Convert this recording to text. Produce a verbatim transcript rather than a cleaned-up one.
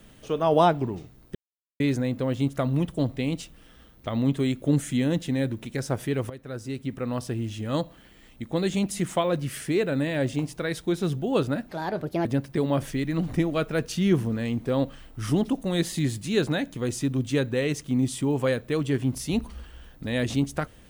Nacional Agro. Né? Então a gente está muito contente, está muito aí confiante, né, do que, que essa feira vai trazer aqui para a nossa região. E quando a gente se fala de feira, né, a gente traz coisas boas, né? Claro, porque não adianta ter uma feira e não ter o atrativo, né? Então, junto com esses dias, né, que vai ser do dia dez, que iniciou, vai até o dia vinte e cinco, né, a gente está